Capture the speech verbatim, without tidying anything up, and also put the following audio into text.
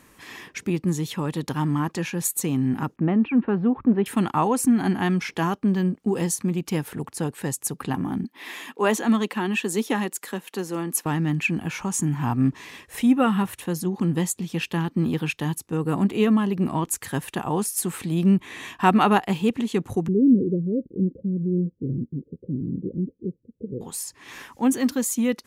spielten sich heute dramatische Szenen ab. Menschen versuchten sich von außen an einem startenden U S-Militärflugzeug festzuklammern. U S-amerikanische Sicherheitskräfte sollen zwei Menschen erschossen haben. Fieberhaft versuchen westliche Staaten, ihre Staatsbürger und ehemaligen Ortskräfte auszufliegen, haben aber erhebliche Probleme, überhaupt in Kabul landen zu können. Die Angst ist groß. Uns interessiert,